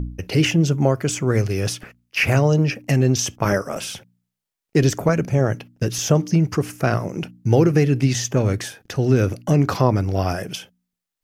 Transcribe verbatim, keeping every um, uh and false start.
Meditations of Marcus Aurelius challenge and inspire us. It is quite apparent that something profound motivated these Stoics to live uncommon lives.